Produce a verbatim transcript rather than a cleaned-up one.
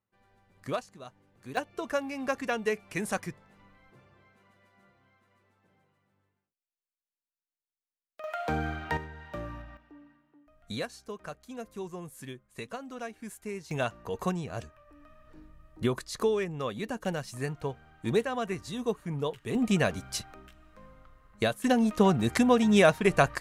詳しくはグラッド管弦楽団で検索。癒しと活気が共存するセカンドライフステージがここにある。緑地公園の豊かな自然と梅田までじゅうごふんの便利な立地、安らぎとぬくもりにあふれた